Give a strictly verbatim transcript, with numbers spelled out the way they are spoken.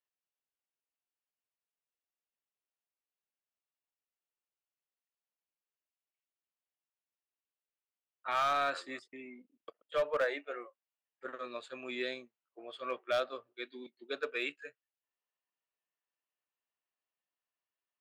Ah, sí, sí, lo he escuchado por ahí, pero, pero no sé muy bien cómo son los platos. ¿Qué, tú, ¿Tú qué te pediste?